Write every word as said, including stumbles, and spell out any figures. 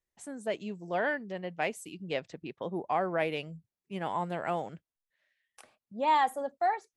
lessons that you've learned and advice that you can give to people who are writing, you know, on their own? Yeah. So the first